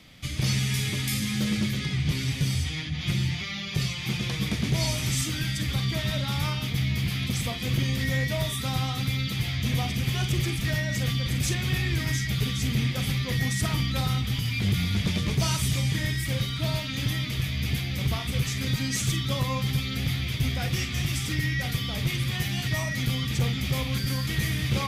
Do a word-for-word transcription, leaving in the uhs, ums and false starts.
Tutaj nigdy nie ściga, tutaj nic mnie nie goni, mój ciągnik to mój drugi dom.